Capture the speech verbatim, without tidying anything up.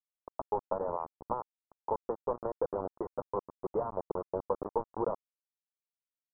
portare avanti, ma contestualmente abbiamo chiesto, vediamo come con quadricoltura